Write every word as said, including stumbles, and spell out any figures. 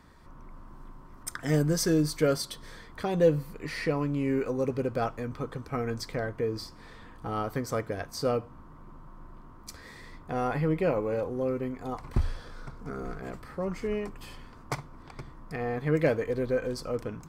And this is just kind of showing you a little bit about input components, characters, uh, things like that. So uh, here we go. We're loading up uh, our project, and here we go. The editor is open.